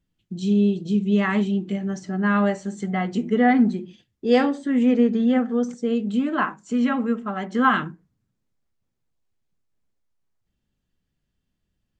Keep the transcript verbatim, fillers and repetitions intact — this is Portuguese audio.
de, de viagem internacional, essa cidade grande, eu sugeriria você de ir lá. Você já ouviu falar de lá?